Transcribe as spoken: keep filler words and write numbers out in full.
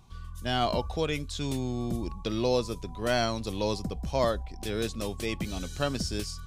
Now, according to the laws of the grounds, the laws of the park, there is no vaping on the premises.